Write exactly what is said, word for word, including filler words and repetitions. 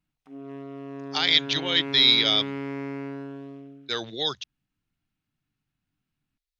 I enjoyed the um, their war